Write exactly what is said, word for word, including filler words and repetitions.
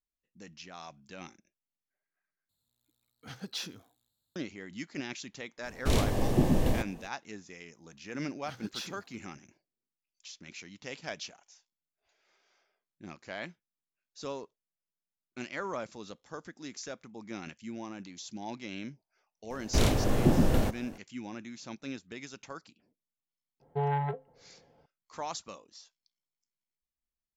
the job done. Here, you can actually take that air rifle, and that is a legitimate weapon for turkey hunting. Just make sure you take headshots. Okay? So an air rifle is a perfectly acceptable gun if you want to do small game, or in some states, even if you want to do something as big as a turkey. Crossbows.